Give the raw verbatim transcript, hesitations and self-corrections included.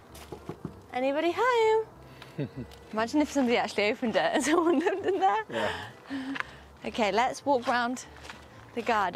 Anybody home? Imagine if somebody actually opened it and someone lived in there. Yeah. Okay, let's walk round the garden.